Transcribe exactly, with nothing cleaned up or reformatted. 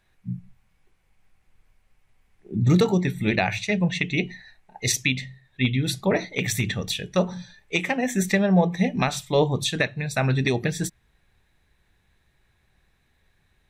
দ্রুত গতির ফ্লুইড আসছে এবং সেটি স্পিড রিডিউস করে এক্সিট হচ্ছে। তো এখানে সিস্টেমের মধ্যে মাস ফ্লো হচ্ছে, দ্যাট মিনস আমরা যদি ওপেন সিস্টেম